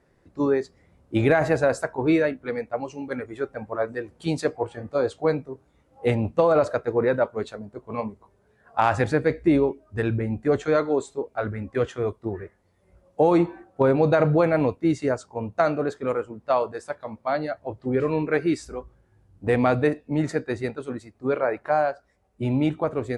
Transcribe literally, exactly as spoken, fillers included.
Y gracias a esta acogida implementamos un beneficio temporal del quince por ciento de descuento en todas las categorías de aprovechamiento económico, a hacerse efectivo del veintiocho de agosto al veintiocho de octubre. Hoy podemos dar buenas noticias contándoles que los resultados de esta campaña obtuvieron un registro de más de mil setecientas solicitudes radicadas y mil cuatrocientas